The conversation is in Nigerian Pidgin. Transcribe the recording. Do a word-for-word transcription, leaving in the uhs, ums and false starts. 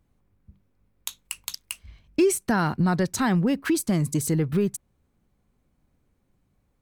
Easter na the time wey Christians dey celebrate